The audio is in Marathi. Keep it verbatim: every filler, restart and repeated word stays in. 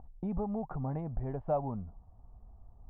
इबमुख म्हणे भेडसावून.